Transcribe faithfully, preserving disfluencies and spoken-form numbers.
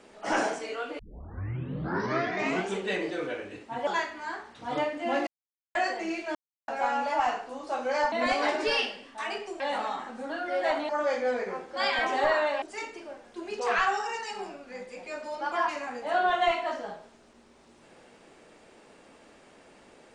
तू सगळ्या तुम्ही चार वगैरे नाही म्हणून देते किंवा दोन पण